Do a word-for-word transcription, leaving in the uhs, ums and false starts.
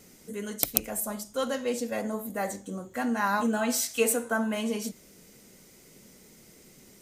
receber notificação de toda vez que tiver novidade aqui no canal. E não esqueça também, gente,